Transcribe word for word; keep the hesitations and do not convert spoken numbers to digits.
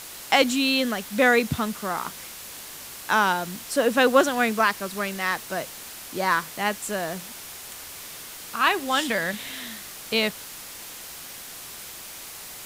edgy and like very punk rock. Um, so if I wasn't wearing black, I was wearing that. But yeah, that's a. Uh, I wonder if